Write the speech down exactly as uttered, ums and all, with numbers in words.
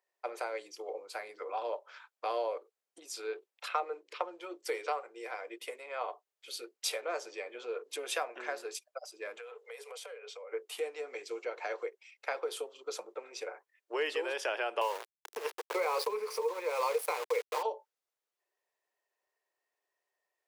他们三个一组，我们三个一组，然后然后一直他们他们就嘴上很厉害，就天天要就是前段时间就是就项目开始的前段时间、嗯、就是没什么事儿的时候，就天天每周就要开会，开会说不出个什么东西来。我已经能想象到了。对啊，说不出什么东西来，然后就散会，然后